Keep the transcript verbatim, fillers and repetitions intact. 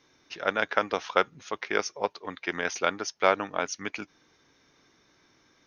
Anerkannter Fremdenverkehrsort und gemäß Landesplanung als Mittel